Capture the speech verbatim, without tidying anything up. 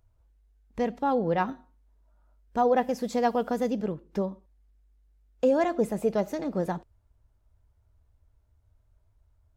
Per paura? Paura che succeda qualcosa di brutto? E ora questa situazione cosa?